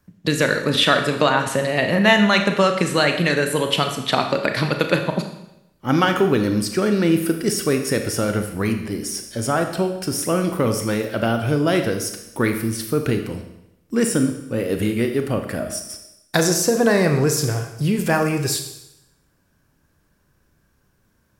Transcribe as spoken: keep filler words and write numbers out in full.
dessert with shards of glass in it. And then like the book is like, you know, those little chunks of chocolate that come with the bill. I'm Michael Williams. Join me for this week's episode of Read This as I talk to Sloane Crosley about her latest, Grief is for People. Listen wherever you get your podcasts. As a seven a.m. listener, you value the... St-